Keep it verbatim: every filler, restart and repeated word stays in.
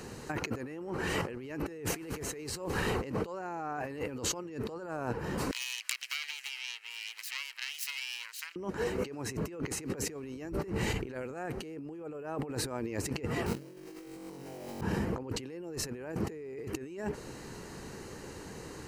que tenemos, el brillante desfile que se hizo en toda en Osorno y en toda la que hemos asistido, que siempre ha sido brillante y la verdad es que es muy valorado por la ciudadanía. Así que como chileno de celebrar este, este día